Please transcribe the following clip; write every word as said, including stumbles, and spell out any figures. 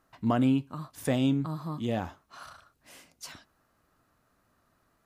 money, uh, fame. Uh-huh. Yeah. 자,